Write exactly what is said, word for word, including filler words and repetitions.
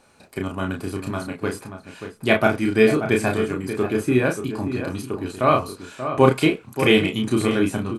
que normalmente es lo que más me cuesta. Y a partir de eso desarrollo mis propias ideas y concreto mis propios trabajos. Porque, créeme, incluso revisando